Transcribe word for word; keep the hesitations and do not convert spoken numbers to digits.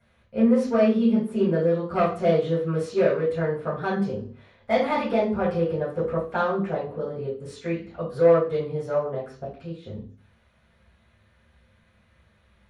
In this way he had seen the little cortege of Monsieur return from hunting, then had again partaken of the profound tranquillity of the street, absorbed in his own expectations.